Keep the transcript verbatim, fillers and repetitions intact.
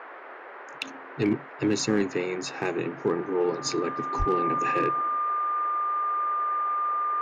Emissary vanes have an important role in selective cooling of the head.